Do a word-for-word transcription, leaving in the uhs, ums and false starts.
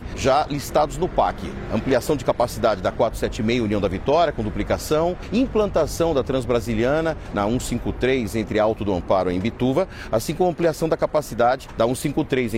já listados no P A C. Ampliação de capacidade da quatrocentos e setenta e seis União da Vitória, com duplicação, implantação da Transbrasiliana na cento e cinquenta e três entre Alto do Amparo e Imbituva, assim como ampliação da capacidade da cento e cinquenta e três